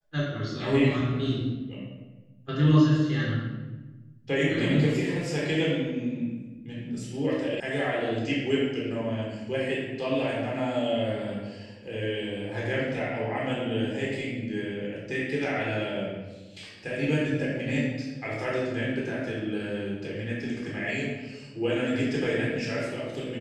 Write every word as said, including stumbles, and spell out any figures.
هاكرز اه هي عارفين. فدي وظيفتي انا. تقريبا فاهمني. كان في حادثة كده من من اسبوع تقريبا، حاجة على الديب ويب، انه واحد طلع ان انا آه، هجمت او عمل هاكينج اتاك كده على تقريبا التأمينات، على قاعدة بيانات بتاعت التأمينات الاجتماعية، وانا جبت بيانات مش عارف لأكتر من